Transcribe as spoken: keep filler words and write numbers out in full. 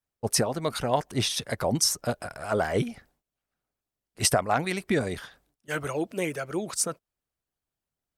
Sozialdemokrat ist ein ganz äh, allein. Ist das langweilig bei euch? Ja, überhaupt nicht. Er braucht es nicht.